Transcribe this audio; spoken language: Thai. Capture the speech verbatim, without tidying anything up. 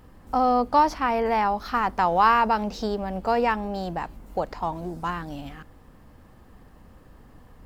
เออก็ใช้แล้วค่ะแต่ว่าบางทีมันก็ยังมีแบบปวดท้องอยู่บ้างอย่างเงี้ย